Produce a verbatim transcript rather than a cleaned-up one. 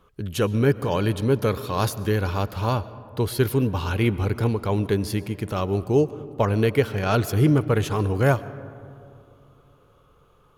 جب میں کالج میں درخواست دے رہا تھا تو صرف ان بھاری بھرکم اکاؤنٹنسی کی کتابوں کو پڑھنے کے خیال سے ہی میں پریشان ہو گیا۔